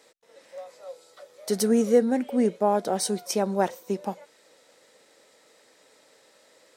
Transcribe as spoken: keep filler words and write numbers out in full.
Dydw i ddim yn gwybod os wyt ti am werthu popeth.